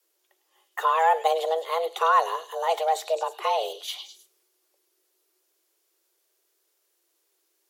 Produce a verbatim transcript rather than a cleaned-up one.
Kyra, Benjamin and Tyler are later rescued by Paige.